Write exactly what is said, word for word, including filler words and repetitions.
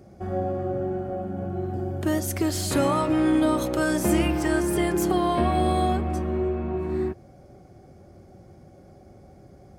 Bist gestorben, doch besiegt es den Tod.